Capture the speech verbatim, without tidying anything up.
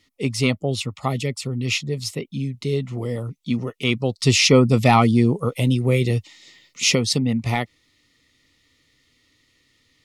examples or projects or initiatives that you did where you were able to show the value or any way to show some impact?